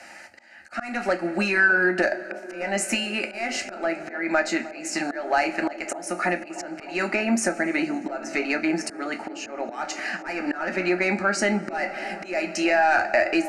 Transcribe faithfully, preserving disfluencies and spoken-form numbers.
kind of like weird fantasy-ish, but like very much based in real life, and like it's also kind of based on video games. So for anybody who loves video games, it's a really cool show to watch. I am not a video game person, but the idea is